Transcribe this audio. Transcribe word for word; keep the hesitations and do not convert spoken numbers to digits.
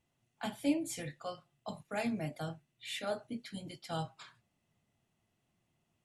A thin circle of bright metal shot between the top.